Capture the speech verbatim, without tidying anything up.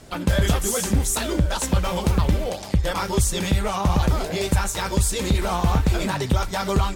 And then the way you move salute, that's for the whole war. Them I go see me run, haters ya go see me run. Inna the club ya go run.